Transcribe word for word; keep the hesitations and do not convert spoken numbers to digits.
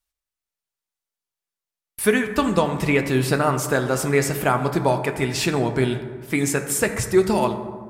Förutom de tre tusen anställda som reser fram och tillbaka till Tjernobyl finns ett sextiotal